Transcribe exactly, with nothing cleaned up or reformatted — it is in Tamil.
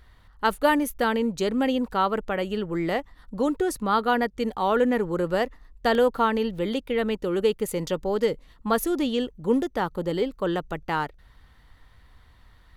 ஆப்கானிஸ்தானின் ஜெர்மனியின் காவற்படையில் உள்ள குண்டூஸ் மாகாணத்தின் ஆளுநர் ஒருவர் தலோகானில் வெள்ளிக்கிழமை தொழுகைக்கு சென்றபோது மசூதியில் குண்டுத் தாக்குதலில் கொல்லப்பட்டார்.